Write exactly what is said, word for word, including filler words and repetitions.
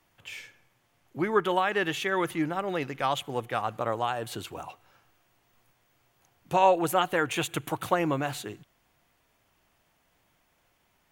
We were delighted to share with you not only the gospel of God, but our lives as well. Paul was not there just to proclaim a message.